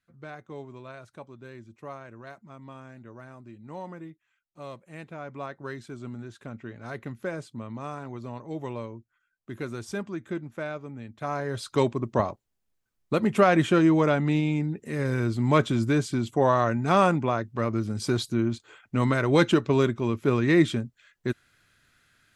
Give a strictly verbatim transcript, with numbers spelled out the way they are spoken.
back over the last couple of days to try to wrap my mind around the enormity of anti-Black racism in this country. And I confess my mind was on overload because I simply couldn't fathom the entire scope of the problem. Let me try to show you what I mean, as much as this is for our non-Black brothers and sisters, no matter what your political affiliation.